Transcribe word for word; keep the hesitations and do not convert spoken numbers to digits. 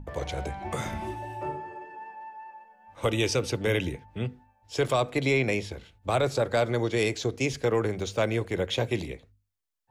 पहुंचा दे। और ये सब सिर्फ मेरे लिए? हुँ? सिर्फ आपके लिए ही नहीं सर, भारत सरकार ने मुझे एक सौ तीस करोड़ हिंदुस्तानियों की रक्षा के लिए